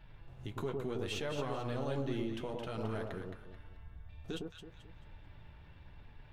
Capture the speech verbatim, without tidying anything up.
equipped with a Chevron L M D twelve ton record. This